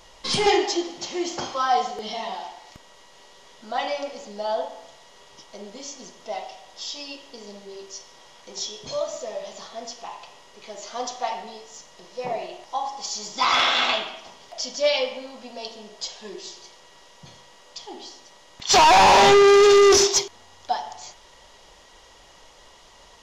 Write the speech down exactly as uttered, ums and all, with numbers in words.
Cheers to the tasty fires we have. My name is Mel, and this is Beck. She is a mute, and she also has a hunchback, because hunchback mutes are very off the shazam. Today we will be making toast. Toast. Toast! But